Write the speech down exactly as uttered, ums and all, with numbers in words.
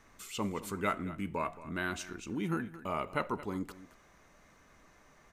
somewhat forgotten bebop masters. And we heard uh, Pepper playing